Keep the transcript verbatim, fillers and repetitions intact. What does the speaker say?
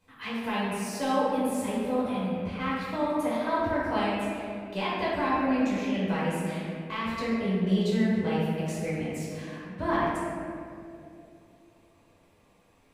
I find so insightful and impactful to help her clients get the proper nutrition advice after a major life experience. But